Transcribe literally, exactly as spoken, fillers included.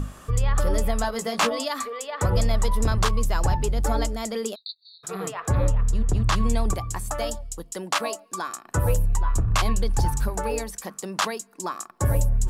Killers and robbers, that Julia. Fucking that bitch with my boobies out. Wipe it a tone like Natalie. Mm, mm. You, you, you know that I stay with them great lines. And bitches' careers cut them break lines.